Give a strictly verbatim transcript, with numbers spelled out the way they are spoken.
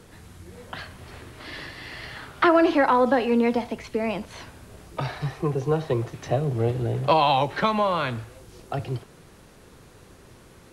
I want to hear all about your near-death experience. There's nothing to tell, really. Oh, come on. I can...